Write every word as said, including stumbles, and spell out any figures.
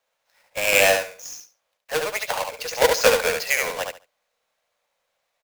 And everybody, oh, it just looks so good too. Like,